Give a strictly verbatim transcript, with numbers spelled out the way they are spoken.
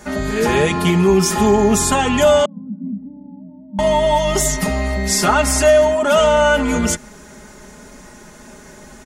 Εκείνους τους αλλιώς σαν σε ουράνιους